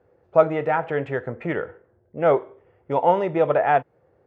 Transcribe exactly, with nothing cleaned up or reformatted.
Plug the adapter into your computer. Note, you'll only be able to add